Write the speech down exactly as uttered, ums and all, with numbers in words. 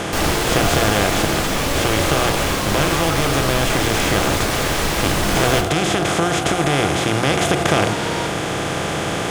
since that accident. So he thought, might as well give the Masters a shot. He has a decent first two days. He makes the cut.